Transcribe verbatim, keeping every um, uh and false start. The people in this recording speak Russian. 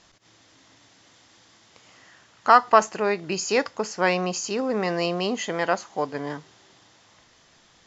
как построить беседку своими силами наименьшими расходами